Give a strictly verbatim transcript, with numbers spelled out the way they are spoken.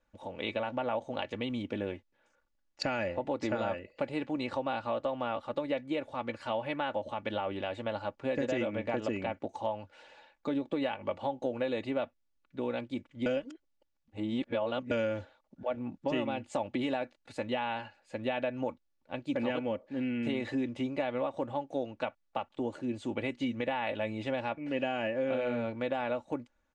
ของเอกลักษณ์บ้านเราคงอาจจะไม่มีไปเลยใช่เพราะปกติเวใช่ลาประเทศพวกนี้เขามาเขาต้องมาเขาต้องยัดเยียดความเป็นเขาให้มากกว่าความเป็นเราอยู่แล้วใช่ไหมล่ะครับเพื่อจะได้ก็จริงแบบเป็นการรับก็จริงการปกครองก็ยกตัวอย่างแบบฮ่องกงได้เลยที่แบบโดนอังกฤษยึดเออทีเดียวแล้วเออวันเมื่จริงอประมาณสองปีที่แล้วสัญญาสัญญาดันหมดอังกฤษเขาก็ปัญญาหมดอืมเทคืนทิ้งกลายเป็นว่าคนฮ่องกงกลับปรับตัวคืนสู่ประเทศจีนไม่ได้อะไรอย่างนี้ใช่ไหมครับไม่ได้เออเออไม่ได้แล้วคน